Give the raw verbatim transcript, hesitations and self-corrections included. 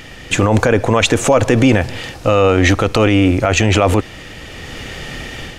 Un om care cunoaște foarte bine uh, jucătorii ajungi la vârf.